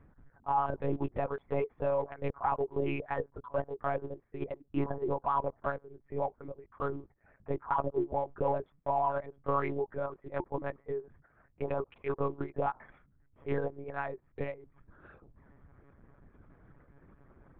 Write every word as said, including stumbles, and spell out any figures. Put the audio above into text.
Uh, they would never say so, and they probably, as the Clinton presidency and even the Obama presidency ultimately proved, they probably won't go as far as Burry will go to implement his, you know, Kyoto Redux here in the United States.